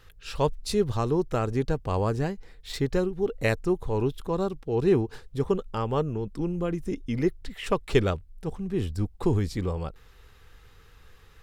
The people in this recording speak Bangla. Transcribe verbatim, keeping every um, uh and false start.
সবচেয়ে ভালো তার যেটা পাওয়া যায় সেটার উপর এত খরচ করার পরেও যখন আমার নতুন বাড়িতে ইলেকট্রিক শক খেলাম তখন বেশ দুঃখ হয়েছিল আমার।